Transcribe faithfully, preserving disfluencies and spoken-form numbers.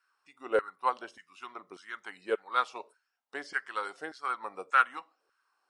y la eventual destitución del presidente Guillermo Lasso, pese a que la defensa del mandatario